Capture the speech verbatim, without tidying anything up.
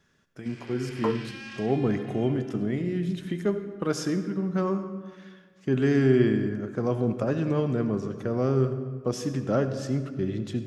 Tem coisas que a gente toma e come também e a gente fica pra sempre com aquela, aquele, aquela vontade, não, né? Mas aquela facilidade, sim, porque a gente